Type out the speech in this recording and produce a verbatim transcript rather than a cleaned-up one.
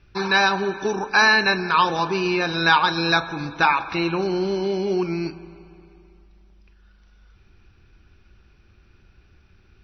جعلناه قرآنا عربيا لعلكم تعقلون